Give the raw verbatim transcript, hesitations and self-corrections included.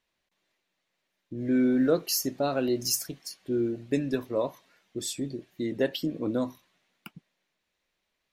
Le loch sépare les districts de Benderloch au sud et d'Appin au nord.